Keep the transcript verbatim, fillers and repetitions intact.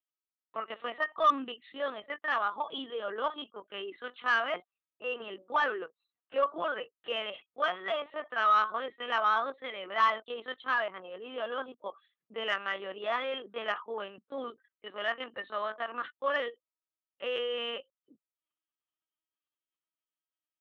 porque fue esa convicción, ese trabajo ideológico que hizo Chávez en el pueblo. ¿Qué ocurre? Que después de ese trabajo, de ese lavado cerebral que hizo Chávez a nivel ideológico de la mayoría de, de la juventud, que fue la que empezó a votar más por él, eh,